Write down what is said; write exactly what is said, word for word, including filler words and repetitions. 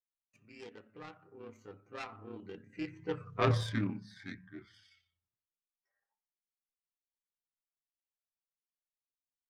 Bie de plak oer sa'n twahûndertfyftich asylsikers.